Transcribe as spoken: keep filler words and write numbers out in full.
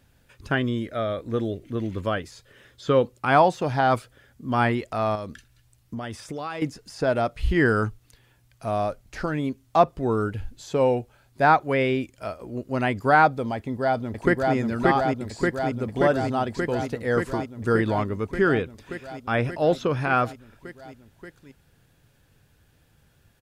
tiny uh, little little device. So I also have my uh, my slides set up here, uh, turning upward, so that way uh, when I grab them, I can grab them quickly, grab them and they're quickly, not quickly. The blood is not exposed to air for very long of a period. I also have